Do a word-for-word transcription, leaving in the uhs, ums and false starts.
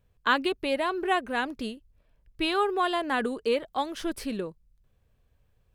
আগে পেরাম্ব্রা গ্রামটি পেয়োরমলা নাড়ু এর অংশ ছিল।